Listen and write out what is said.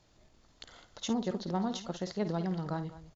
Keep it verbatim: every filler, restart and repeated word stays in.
почему дерутся два мальчика в шесть лет вдвоем ногами